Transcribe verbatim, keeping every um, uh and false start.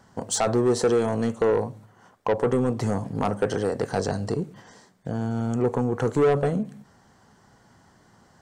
साधु बेशरे अनेक कपटी मध्य मार्केट रे देखा जाती लोक ठकिया